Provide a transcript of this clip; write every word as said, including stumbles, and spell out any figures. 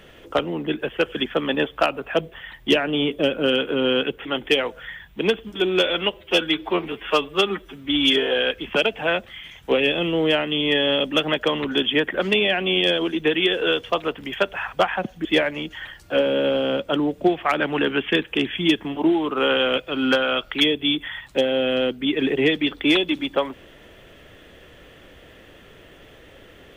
قانون للاسف اللي فما ناس قاعده تحب يعني التمام تاعو. بالنسبه للنقطه اللي كنت تفضلت باثارتها وهي انه يعني بلغنا كونه الجهات الامنيه يعني والاداريه تفضلت بفتح بحث يعني الوقوف على ملابسات كيفيه مرور القيادي بالارهابي القيادي بتنظيم